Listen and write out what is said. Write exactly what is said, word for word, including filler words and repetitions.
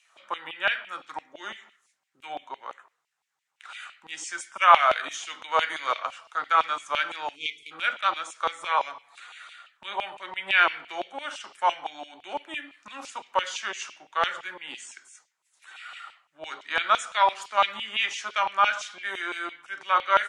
поменять на другой договор. Мне сестра еще говорила, когда она звонила в Латвэнерго, она сказала: мы вам поменяем договор, чтобы вам было удобнее, ну, чтобы по счетчику каждый месяц. Вот. И она сказала, что они еще там начали предлагать